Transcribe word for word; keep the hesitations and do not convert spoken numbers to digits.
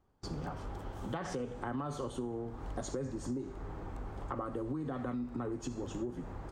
That said, I must also express dismay about the way that that narrative was woven.